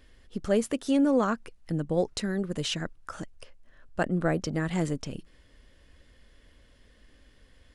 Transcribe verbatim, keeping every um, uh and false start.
He placed the key in the lock, and the bolt turned with a sharp click. Button-Bright did not hesitate.